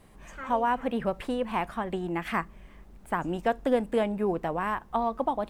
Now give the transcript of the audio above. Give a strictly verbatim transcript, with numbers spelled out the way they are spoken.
เพราะว่าพอดีว่าพี่แพ้คอลีนนะคะสามีก็เตือนเตือนอยู่แต่ว่าอ๋อก็บอกว่า